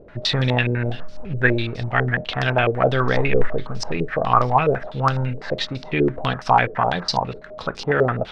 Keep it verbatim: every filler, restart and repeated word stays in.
tune in the Environment Canada weather radio frequency for Ottawa. That's one sixty-two point five five. So I'll just click here on the